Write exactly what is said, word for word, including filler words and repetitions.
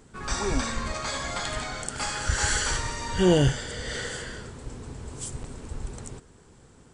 Win.